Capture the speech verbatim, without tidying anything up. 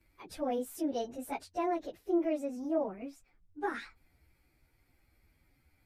A toy suited to such delicate fingers as yours? Bah!